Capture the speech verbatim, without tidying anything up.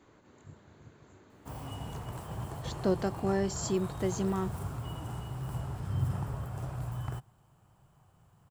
что такое симпозима